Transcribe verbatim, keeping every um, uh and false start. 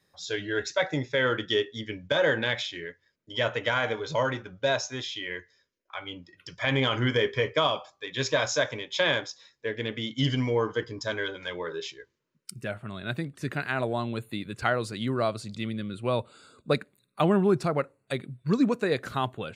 So you're expecting Pharoah to get even better next year. You got the guy that was already the best this year. I mean, depending on who they pick up, they just got second at champs. They're going to be even more of a contender than they were this year. Definitely. And I think to kind of add along with the the titles that you were obviously deeming them as well, like I want to really talk about like really what they accomplished.